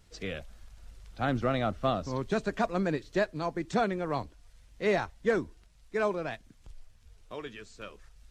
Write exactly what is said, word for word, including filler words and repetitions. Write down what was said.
It's here. Time's running out fast. Oh, just a couple of minutes, Jet, and I'll be turning around. Here, you. Get hold of that. Hold it yourself.